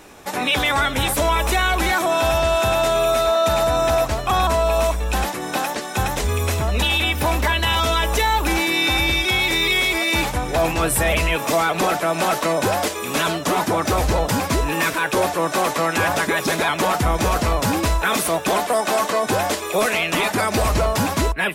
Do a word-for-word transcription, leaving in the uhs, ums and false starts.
Mimi wambiso wajawi ho oh. Nilifunga na wajawi Wamuzaini kwa moto moto na mtoko toko na katoto toto na takachanga moto moto na msokoto koto uneneka moto na